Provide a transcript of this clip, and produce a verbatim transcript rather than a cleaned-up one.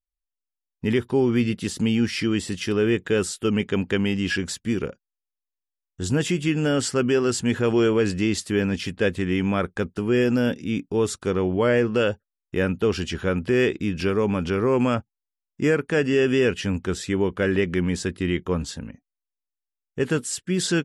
Нелегко увидеть и смеющегося человека с томиком комедий Шекспира. Значительно ослабело смеховое воздействие на читателей Марка Твена и Оскара Уайльда, и Антоши Чеханте, и Джерома Джерома, и Аркадия Верченко с его коллегами-сатириконцами. Этот список